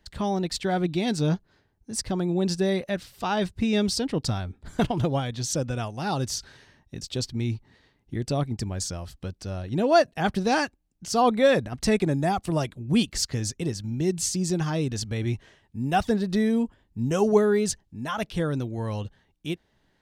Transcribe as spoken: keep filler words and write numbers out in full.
Call-in extravaganza this coming Wednesday at five p.m. Central Time. I don't know why I just said that out loud. It's it's just me here talking to myself. But uh, you know what? After that, it's all good. I'm taking a nap for like weeks because it is mid-season hiatus, baby. Nothing to do, no worries, not a care in the world. It